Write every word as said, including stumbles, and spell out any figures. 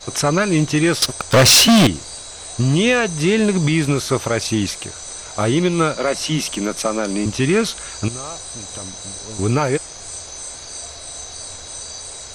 Национальный интерес России, не отдельных бизнесов российских, а именно российский национальный интерес на, там, на